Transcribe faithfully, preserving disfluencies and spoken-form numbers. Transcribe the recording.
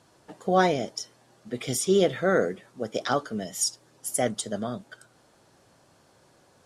Quiet, because he had heard what the alchemist said to the monk.